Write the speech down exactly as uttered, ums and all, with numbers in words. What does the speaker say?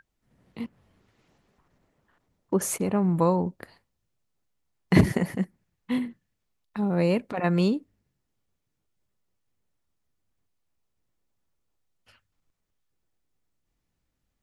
Pusieron Vogue. A ver, para mí,